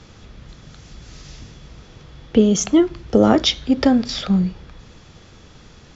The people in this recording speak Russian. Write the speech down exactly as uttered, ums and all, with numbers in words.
песня плачь и танцуй